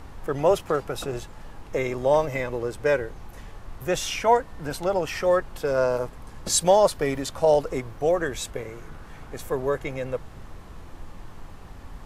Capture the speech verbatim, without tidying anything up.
For most purposes, a long handle is better. This short, this little short, uh, small spade is called a border spade. It's for working in the